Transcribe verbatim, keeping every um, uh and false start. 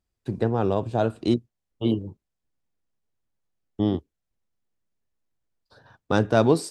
في الجامعة اللي هو مش عارف ايه. ايوه. مم. ما انت بص،